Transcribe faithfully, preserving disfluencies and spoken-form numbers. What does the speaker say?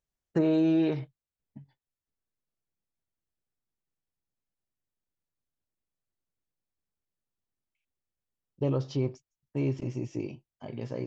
Sí, de los chips. Sí, sí, sí, sí. Ahí les ha